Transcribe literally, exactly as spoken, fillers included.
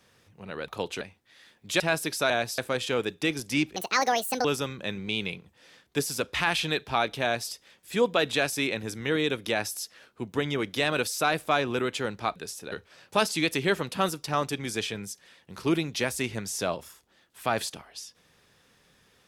when I read Culture. Fantastic sci-fi show that digs deep into allegory, symbolism, and meaning. This is a passionate podcast fueled by Jesse and his myriad of guests who bring you a gamut of sci-fi, literature, and pop this today. Plus, you get to hear from tons of talented musicians, including Jesse himself. Five stars.